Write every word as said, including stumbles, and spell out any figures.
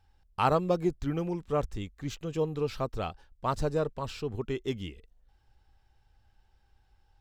আরামবাগের তৃণমূল প্রার্থী কৃষ্ণচন্দ্র সাঁতরা পাঁচ হাজার পাঁচশো ভোটে এগিয়ে।